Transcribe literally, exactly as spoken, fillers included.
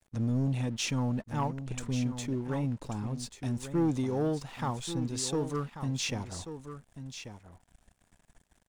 The moon had shone out between two rain clouds and threw the old house into silver and shadow.